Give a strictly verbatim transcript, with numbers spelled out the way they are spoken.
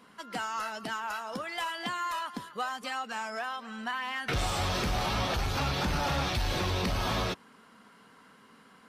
Gaga, ooh la la, what's your bad romance?